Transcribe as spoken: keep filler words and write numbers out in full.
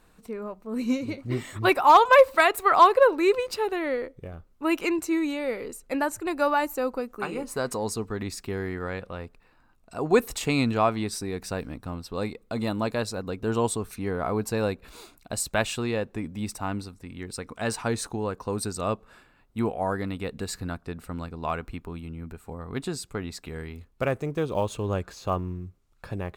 too, hopefully. Like, all of my friends, we're all gonna leave each other. Yeah. Like, in two years. And that's gonna go by so quickly. I guess that's also pretty scary, right? Like, uh, with change, obviously, excitement comes. But, like, again, like I said, like, there's also fear. I would say, like, especially at the, these times of the years, like, as high school, like, closes up, you are going to get disconnected from, like, a lot of people you knew before, which is pretty scary. But I think there's also, like, some connect